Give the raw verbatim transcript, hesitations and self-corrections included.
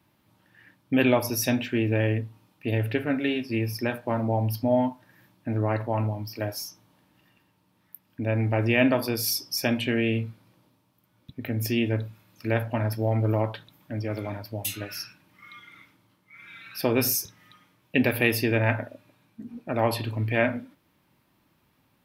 Middle of the century, they behave differently. This left one warms more and the right one warms less. And then by the end of this century, you can see that the left one has warmed a lot and the other one has warmed less. So this interface here then allows you to compare